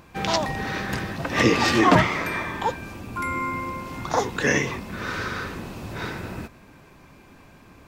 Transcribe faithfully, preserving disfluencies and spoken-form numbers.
Hey, Sammy. Okay.